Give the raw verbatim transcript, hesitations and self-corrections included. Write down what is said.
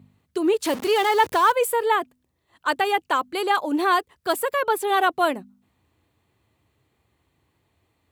तुम्ही छत्री आणायला का विसरलात? आता या तापलेल्या उन्हात कसं काय बसणार आपण?